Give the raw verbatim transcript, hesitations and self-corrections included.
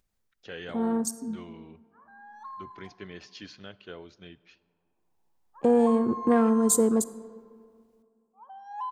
Que aí é Ah, o sim. do, do príncipe mestiço, né? Que é o Snape. É, não, mas é, mas